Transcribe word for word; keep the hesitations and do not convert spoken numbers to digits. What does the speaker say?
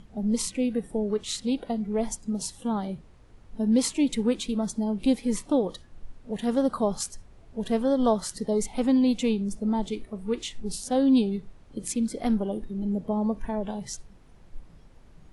a mystery before which sleep and rest must fly, a mystery to which he must now give his thought, whatever the cost, whatever the loss to those heavenly dreams the magic of which was so new it seemed to envelope him in the balm of paradise.